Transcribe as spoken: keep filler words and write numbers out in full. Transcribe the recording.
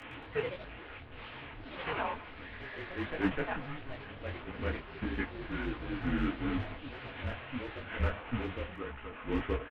Genau.